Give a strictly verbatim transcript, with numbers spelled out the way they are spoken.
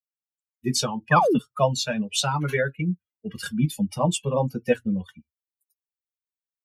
Dit zou een prachtige kans zijn op samenwerking op het gebied van transparante technologie.